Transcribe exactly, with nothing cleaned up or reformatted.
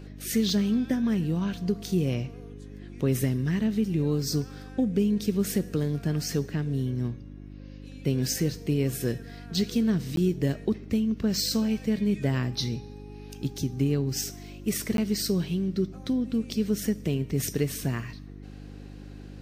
seja ainda maior do que é, pois é maravilhoso o bem que você planta no seu caminho. Tenho certeza de que na vida o tempo é só eternidade e que Deus escreve sorrindo tudo o que você tenta expressar.